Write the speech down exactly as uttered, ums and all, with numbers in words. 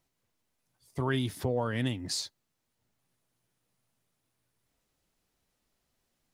three, four innings.